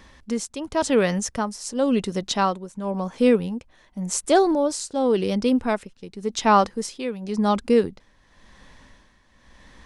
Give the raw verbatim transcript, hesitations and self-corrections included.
Distinct utterance comes slowly to the child with normal hearing, and still more slowly and imperfectly to the child whose hearing is not good.